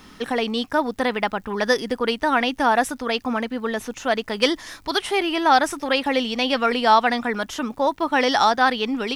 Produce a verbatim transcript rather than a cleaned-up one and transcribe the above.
நீக்க உத்தரவிடப்பட்டுள்ளது. இதுகுறித்து அனைத்து அரசு துறைக்கும் அனுப்பியுள்ள சுற்றறிக்கையில் புதுச்சேரியில் அரசு துறைகளில் இணைய வழி ஆவணங்கள் மற்றும் கோப்புகளில் ஆதார் எண் வெளி